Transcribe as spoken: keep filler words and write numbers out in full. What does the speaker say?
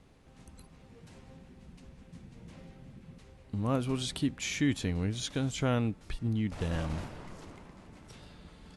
Might as well just keep shooting. We're just going to try and pin you down.